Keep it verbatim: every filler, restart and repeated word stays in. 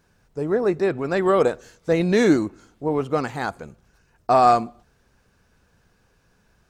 They really did. When they wrote it, they knew what was going to happen. Um,